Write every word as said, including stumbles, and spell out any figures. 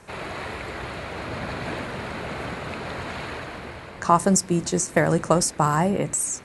Coffin's Beach is fairly close by. It's